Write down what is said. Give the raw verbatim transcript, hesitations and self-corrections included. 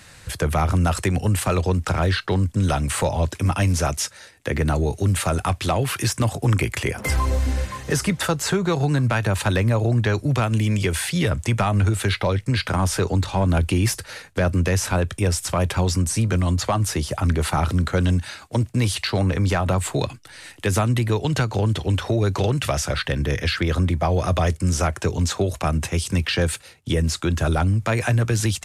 Die waren nach dem Unfall rund drei Stunden lang vor Ort im Einsatz. Der genaue Unfallablauf ist noch ungeklärt. Es gibt Verzögerungen bei der Verlängerung der U-Bahn-Linie vier. Die Bahnhöfe Stoltenstraße und Horner Geest werden deshalb erst zweitausendsiebenundzwanzig angefahren können und nicht schon im Jahr davor. Der sandige Untergrund und hohe Grundwasserstände erschweren die Bauarbeiten, sagte uns Hochbahntechnikchef Jens Günther Lang bei einer Besichtigung